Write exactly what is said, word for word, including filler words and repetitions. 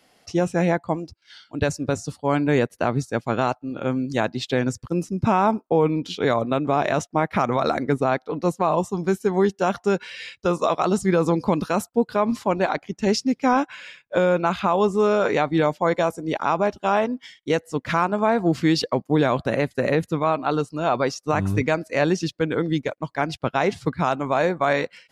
Matthias ja herkommt und dessen beste Freunde, jetzt darf ich es ja verraten, ähm, ja, die stellen das Prinzenpaar und ja, und dann war erstmal Karneval angesagt und das war auch so ein bisschen, wo ich dachte, das ist auch alles wieder so ein Kontrastprogramm von der Agritechnica äh, nach Hause, ja, wieder Vollgas in die Arbeit rein, jetzt so Karneval, wofür ich, obwohl ja auch der elfte elfte war und alles, ne, aber ich sag's mhm. dir ganz ehrlich, ich bin irgendwie noch gar nicht bereit für Karneval, weil